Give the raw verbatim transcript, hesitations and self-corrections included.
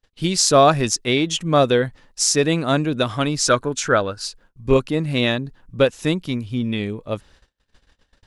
he saw his aged mother sitting under the honeysuckle trellis, book in hand, but thinking he knew of